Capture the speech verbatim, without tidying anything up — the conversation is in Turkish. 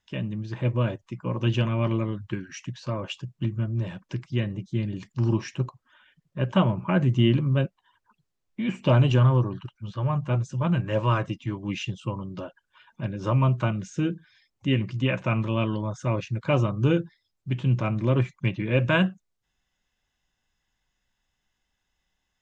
Kendimizi heba ettik. Orada canavarlarla dövüştük, savaştık, bilmem ne yaptık, yendik, yenildik, vuruştuk. E tamam, hadi diyelim ben yüz tane canavar öldürdüm. Zaman tanrısı bana ne vaat ediyor bu işin sonunda? Hani zaman tanrısı diyelim ki diğer tanrılarla olan savaşını kazandı. Bütün tanrılara hükmediyor. E ben